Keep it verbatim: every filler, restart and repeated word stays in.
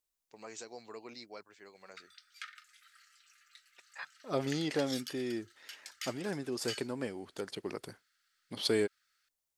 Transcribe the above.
Por más que sea con brócoli, igual prefiero comer así. A mí realmente, a mí realmente, vos sabés que no me gusta el chocolate. No sé,